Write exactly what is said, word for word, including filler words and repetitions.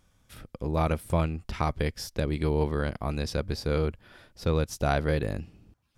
a lot of fun topics that we go over on this episode. So let's dive right in.